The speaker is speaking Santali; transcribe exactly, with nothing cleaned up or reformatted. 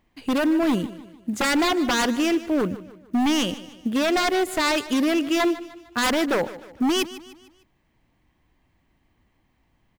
ᱦᱤᱨᱚᱱᱢᱚᱭᱤ ᱡᱟᱱᱟᱢ ᱵᱟᱨᱜᱮᱞ ᱯᱩᱱ ᱢᱮ ᱜᱮᱞᱟᱨᱮ ᱥᱟᱭ ᱤᱨᱟᱹᱞ ᱜᱮᱞ ᱟᱨᱮ ᱫᱚ ᱢᱤᱫ